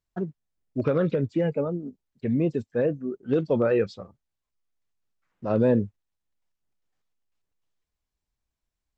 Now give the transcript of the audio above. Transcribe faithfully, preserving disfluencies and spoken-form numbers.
وكمان كان فيها كمان كميه افيهات غير طبيعيه بصراحه، بامانه.